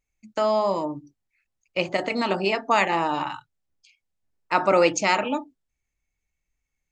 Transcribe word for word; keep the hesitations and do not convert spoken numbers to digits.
Esto, esta tecnología para aprovecharla